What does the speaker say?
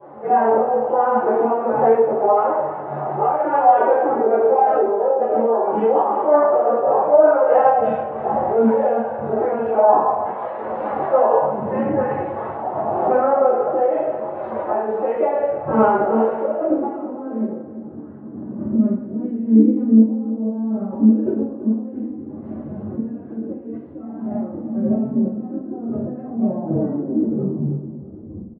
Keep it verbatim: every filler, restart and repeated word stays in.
Yeah, a little flash to compensate the flash. I kind of like this one because the flash is a little bit more. If you want to start the corner of the edge with this to finish it off. So, same thing. Center of the tape, and just take it, and